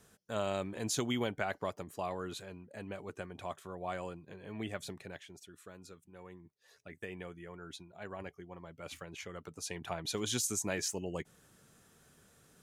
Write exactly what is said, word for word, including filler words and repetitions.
Um, and so we went back, brought them flowers, and and met with them and talked for a while. And, and, and we have some connections through friends of knowing, like they know the owners. And ironically, one of my best friends showed up at the same time. So it was just this nice little like